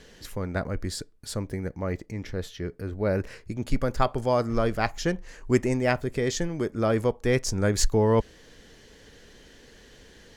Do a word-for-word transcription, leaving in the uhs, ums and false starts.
fun. That might be something that might interest you as well. You can keep on top of all the live action within the application with live updates and live score up.